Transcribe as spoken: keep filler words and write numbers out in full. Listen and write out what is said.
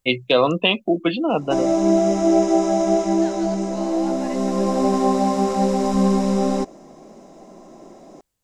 É porque ela não tem culpa de nada, né? Não, ela só apareceu pra